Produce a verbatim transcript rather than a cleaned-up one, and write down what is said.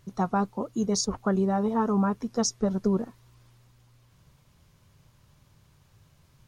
del tabaco y de sus cualidades aromáticas perdura.